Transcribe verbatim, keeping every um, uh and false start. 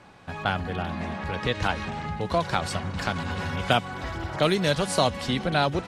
ตามเวลาในประเทศไทยหัวข้อข่าวสำคัญอย่างนี้ครับเกาหลีเหนือทดสอบขีปนาวุธ